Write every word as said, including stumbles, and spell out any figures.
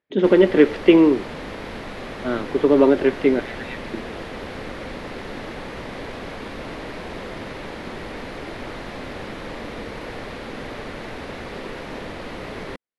Itu sukanya drifting. Nah, aku suka banget drifting.